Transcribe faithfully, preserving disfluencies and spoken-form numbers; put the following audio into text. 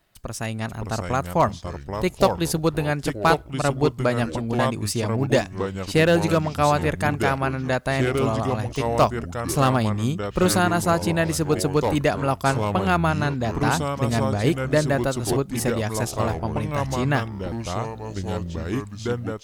Persaingan antar platform. TikTok disebut dengan cepat merebut banyak pengguna di usia muda. Sheryl juga mengkhawatirkan keamanan data yang dikelola oleh TikTok. Selama ini, perusahaan asal Cina disebut-sebut tidak melakukan pengamanan data dengan baik dan data tersebut bisa diakses oleh pemerintah Cina.